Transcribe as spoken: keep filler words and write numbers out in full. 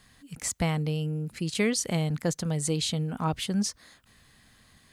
expanding features and customization options.